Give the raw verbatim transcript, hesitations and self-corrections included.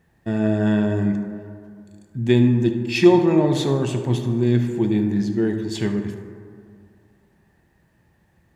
And then the children also are supposed to live within this very conservative